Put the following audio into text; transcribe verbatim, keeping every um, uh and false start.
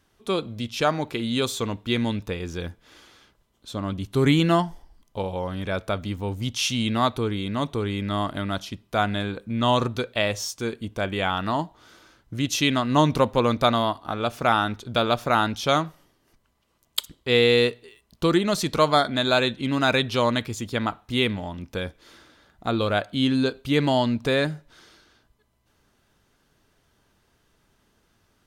Diciamo che io sono piemontese, sono di Torino, o in realtà vivo vicino a Torino. Torino è una città nel nord-est italiano, vicino, non troppo lontano alla Francia, dalla Francia, e Torino si trova nella re- in una regione che si chiama Piemonte. Allora, il Piemonte